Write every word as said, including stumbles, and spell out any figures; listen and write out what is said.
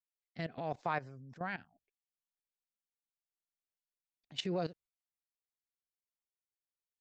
and all five of them drowned. She wasn't.